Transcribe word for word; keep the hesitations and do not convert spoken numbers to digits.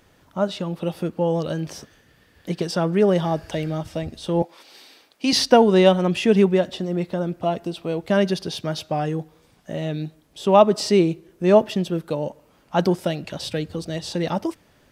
That's young for a footballer, and he gets a really hard time, I think. So he's still there, and I'm sure he'll be itching to make an impact as well. Can he just dismiss Bayo? Um, so I would say the options we've got, I don't think a striker's necessary. I don't.